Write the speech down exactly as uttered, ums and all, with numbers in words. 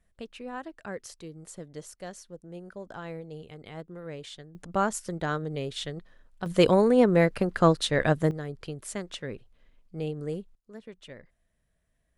Patriotic art students have discussed with mingled irony and admiration the Boston domination of the only American culture of the nineteenth century, namely literature.